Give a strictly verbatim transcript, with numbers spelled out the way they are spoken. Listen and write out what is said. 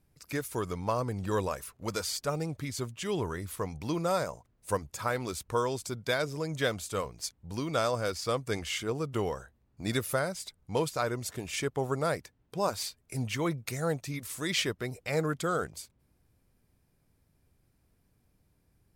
Gift for the mom in your life with a stunning piece of jewelry from Blue Nile. From timeless pearls to dazzling gemstones, Blue Nile has something she'll adore. Need it fast? Most items can ship overnight. Plus, enjoy guaranteed free shipping and returns.